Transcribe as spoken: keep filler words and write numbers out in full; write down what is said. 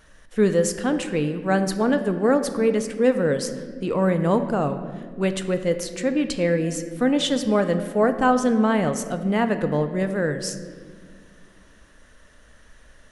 Through this country runs one of the world's greatest rivers, the Orinoco, which with its tributaries furnishes more than four thousand miles of navigable rivers.